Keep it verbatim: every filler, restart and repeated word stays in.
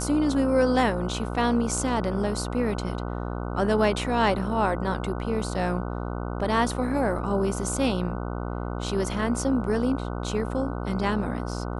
As soon as we were alone, she found me sad and low-spirited, although I tried hard not to appear so. But as for her, always the same. She was handsome, brilliant, cheerful, and amorous.